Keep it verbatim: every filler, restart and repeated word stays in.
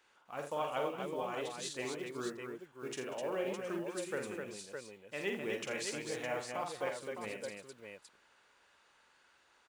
I thought I would be wise to stay with a group which had already proved its friendliness, and in which I seemed to have prospects of advancement.